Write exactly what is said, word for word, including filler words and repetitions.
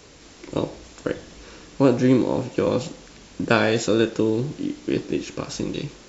oh right what dream of yours dies a little with each passing day